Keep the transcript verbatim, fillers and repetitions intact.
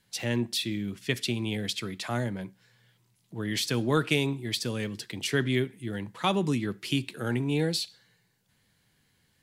ten to fifteen years to retirement, where you're still working, you're still able to contribute, you're in probably your peak earning years.